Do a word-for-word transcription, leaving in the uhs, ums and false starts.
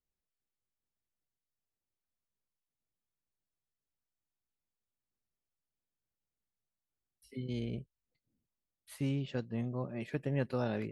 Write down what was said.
Sí, sí, yo tengo, eh, yo he tenido toda la vida.